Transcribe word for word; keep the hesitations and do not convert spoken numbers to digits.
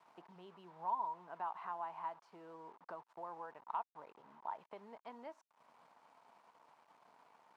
like maybe wrong about how I had to go forward and operate in life. And and this